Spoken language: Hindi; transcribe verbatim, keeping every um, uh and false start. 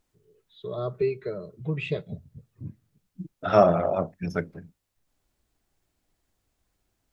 सो आप एक गुड शेफ हैं। हाँ, आप कह सकते हैं।